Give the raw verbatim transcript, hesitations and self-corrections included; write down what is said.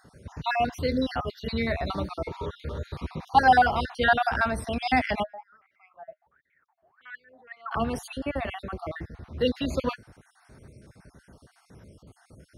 Hi, I'm Sydney. I'm a junior and I'm a girl. Hello, I'm Joe. I'm a singer and I'm a girl. I'm a singer and I'm a girl. Thank you so much.